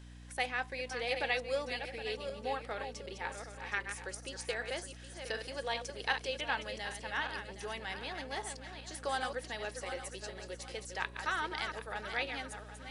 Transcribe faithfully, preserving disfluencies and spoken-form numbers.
I have for you today, but I will be creating more productivity hacks for speech therapists. So if you would like to be updated on when those come out, you can join my mailing list. Just go on over to my website at speech and language kids dot com, and over on the right hand